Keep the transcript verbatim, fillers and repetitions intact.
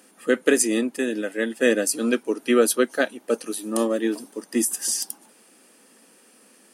Fue presidente de la Real Federación Deportiva Sueca y patrocinó a varios deportistas.